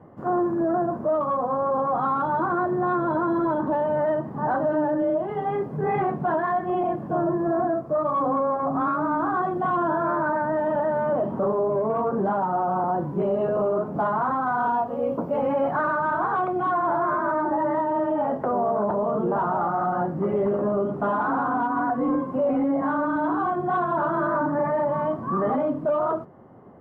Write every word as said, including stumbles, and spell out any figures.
हमको आला है अगर इससे परे तुमको आला है तो लाजे उतार के आला है तो लाजे उतार के आला है नहीं तो